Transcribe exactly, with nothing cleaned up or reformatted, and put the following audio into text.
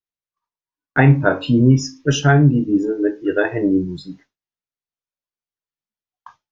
Ein paar Teenies beschallen die Wiese mit ihrer Handymusik.